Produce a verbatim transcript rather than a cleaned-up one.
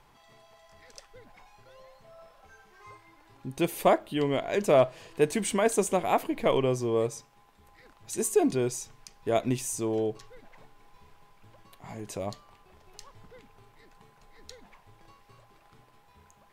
The fuck, Junge, Alter. Der Typ schmeißt das nach Afrika oder sowas. Was ist denn das? Ja, nicht so. Alter.